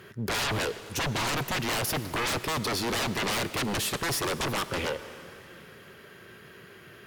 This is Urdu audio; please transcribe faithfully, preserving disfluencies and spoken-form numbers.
گاؤں ہے جو بھارتی ریاست گوا کے جزیرہ دیور کے مشرقی سرے پر واقع ہے۔